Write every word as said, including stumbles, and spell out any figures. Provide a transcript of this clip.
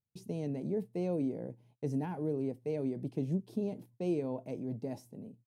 understand that your failure is not really a failure because you can't fail at your destiny.